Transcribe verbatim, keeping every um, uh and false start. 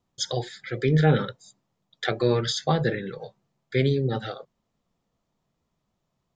of Rabindranath Tagore's father-in-law, Beni Madhab.